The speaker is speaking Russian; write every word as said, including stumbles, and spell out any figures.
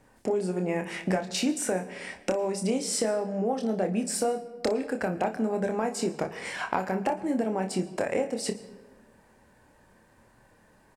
пользования горчицы, то здесь можно добиться только контактного дерматита. А контактный дерматит – это всегда